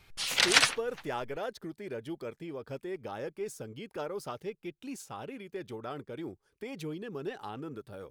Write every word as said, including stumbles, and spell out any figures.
Stage પર ત્યાગરાજ કૃતિ રજૂ કરતી વખતે ગાયકે સંગીતકારો સાથે કેટલી સારી રીતે જોડાણ કર્યું તે જોઈને મને આનંદ થયો.